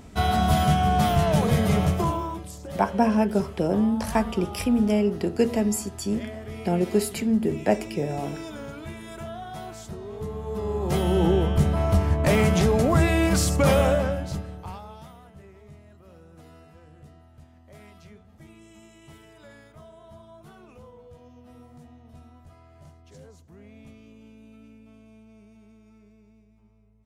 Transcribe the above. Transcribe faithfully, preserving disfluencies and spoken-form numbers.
Barbara Gordon traque les criminels de Gotham City dans le costume de Batgirl.